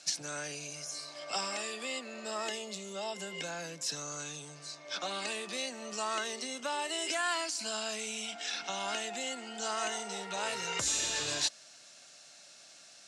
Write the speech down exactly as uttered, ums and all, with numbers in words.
nights, I remind you of the bad times. I've been blinded by the gaslight. I've been blinded by the